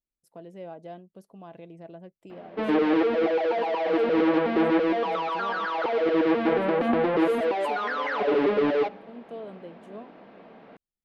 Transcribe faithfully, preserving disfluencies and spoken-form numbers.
cuales se vayan pues como a realizar las actividades. Punto donde yo